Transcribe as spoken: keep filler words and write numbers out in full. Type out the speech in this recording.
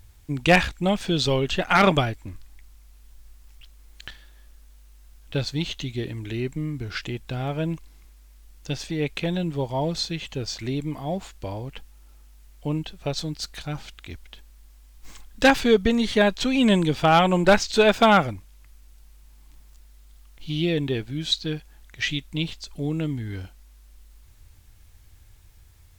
Gärtner für solche Arbeiten. Das Wichtige im Leben besteht darin, dass wir erkennen, woraus sich das Leben aufbaut und was uns Kraft gibt. Dafür bin ich ja zu Ihnen gefahren, um das zu erfahren. Hier in der Wüste geschieht nichts ohne Mühe.